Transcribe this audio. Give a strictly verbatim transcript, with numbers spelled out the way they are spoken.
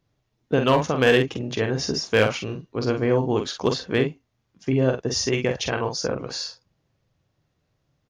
The North American Genesis version was available exclusively via the Sega Channel service.